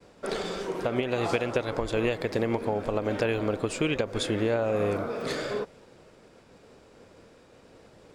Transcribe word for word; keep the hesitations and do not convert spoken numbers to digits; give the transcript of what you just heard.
También las diferentes responsabilidades que tenemos como parlamentarios de Mercosur y la posibilidad de